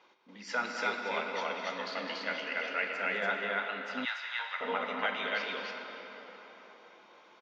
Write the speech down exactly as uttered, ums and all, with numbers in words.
Bizantziako arkoaren ikasle jarraitzailea, antzinako gramatikari oso.